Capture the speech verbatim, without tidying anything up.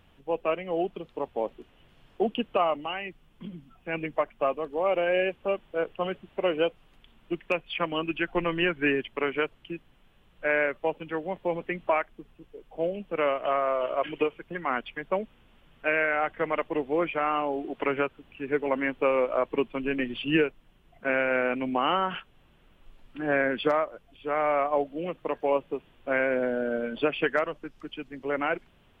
votar em outras propostas. O que está mais sendo impactado agora é essa, é, são esses projetos do que está se chamando de economia verde, projetos que é, possam de alguma forma ter impacto contra a, a mudança climática. Então, é, a Câmara aprovou já o, o projeto que regulamenta a produção de energia é, no mar, é, já, já algumas propostas é, já chegaram a ser discutidas em plenário,